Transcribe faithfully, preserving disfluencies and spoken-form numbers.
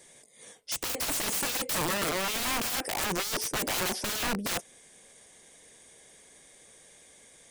Später verfehlte er in Nürnberg ein Wurf mit einer vollen Bierflasche.